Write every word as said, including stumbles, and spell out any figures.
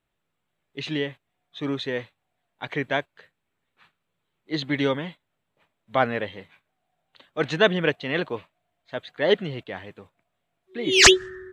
इसलिए शुरू से आखिर तक इस वीडियो में बने रहे। और जितना भी मेरा चैनल को सब्सक्राइब नहीं किया है तो प्लीज़